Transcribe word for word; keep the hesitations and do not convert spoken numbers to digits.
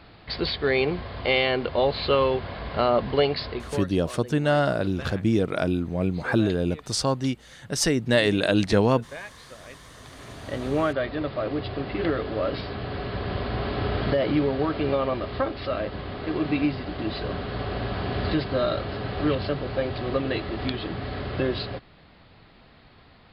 في ضيافتنا الخبير والمحلل الاقتصادي السيد نائل الجواب. Just a real simple thing to eliminate confusion. There's